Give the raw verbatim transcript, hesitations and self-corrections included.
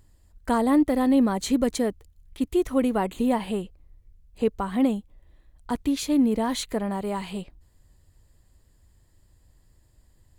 कालांतराने माझी बचत किती थोडी वाढली आहे हे पाहणे अतिशय निराश करणारे आहे.